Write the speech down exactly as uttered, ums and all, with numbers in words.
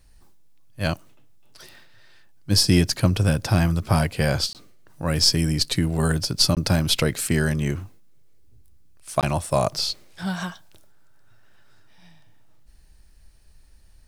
Yeah. Missy, it's come to that time in the podcast where I say these two words that sometimes strike fear in you. Final thoughts.